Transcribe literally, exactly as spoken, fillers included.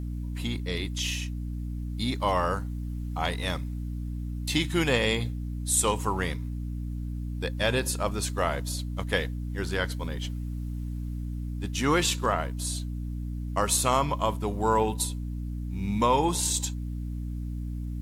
P H E R I M. Tikkunei Soferim, the edits of the scribes. Okay, here's the explanation. The Jewish scribes are some of the world's most